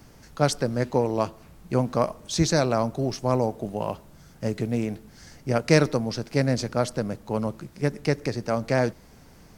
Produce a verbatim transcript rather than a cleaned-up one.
kastemekolla, jonka sisällä on kuusi valokuvaa, eikö niin? Ja kertomus, että kenen se kastemekko on, ketkä sitä on käytetty.